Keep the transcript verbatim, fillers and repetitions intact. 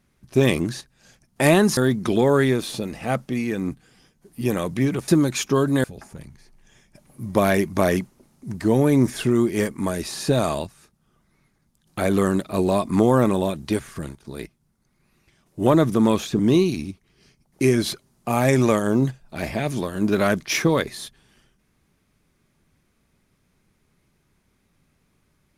things, and very glorious and happy and, you know, beautiful, some extraordinary things. By, by going through it myself, I learn a lot more and a lot differently. One of the most to me is I learn, I have learned that I have choice.